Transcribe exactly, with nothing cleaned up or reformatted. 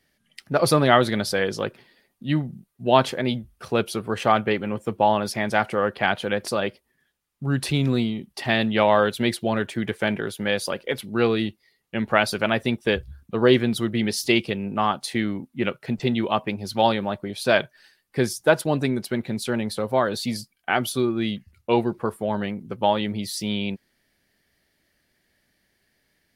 That was something I was going to say is like, you watch any clips of Rashad Bateman with the ball in his hands after a catch, and it's like routinely ten yards, makes one or two defenders miss. Like, it's really impressive. And I think that the Ravens would be mistaken not to, you know, continue upping his volume, like we've said, because that's one thing that's been concerning so far is he's absolutely overperforming the volume he's seen